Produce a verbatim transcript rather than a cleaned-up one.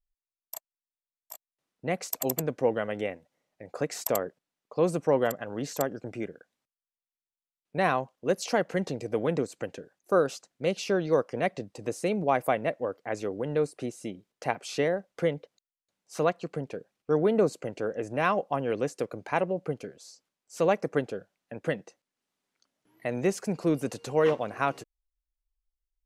Next, open the program again and click Start. Close the program and restart your computer. Now, let's try printing to the Windows printer. First, make sure you are connected to the same Wi-Fi network as your Windows P C. Tap Share, Print, select your printer. Your Windows printer is now on your list of compatible printers. Select the printer and print. And this concludes the tutorial on how to